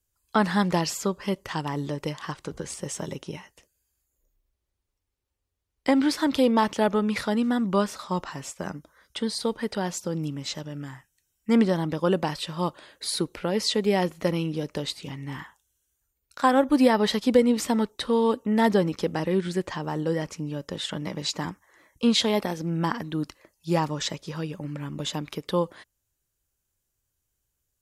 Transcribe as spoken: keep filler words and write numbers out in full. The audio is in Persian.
آن هم در صبح تولد هفتاد و سه سالگیت. امروز هم که این مطلب رو میخوانی من باز خواب هستم، چون صبح تو است و نیمه شب من. نمیدانم به قول بچه ها سورپرایز شدی از دیدن این یادداشت یا نه. قرار بود یواشکی بنویسم و تو ندانی که برای روز تولدت این یادداشت رو نوشتم. این شاید از معدود یواشکی های عمرم باشم که تو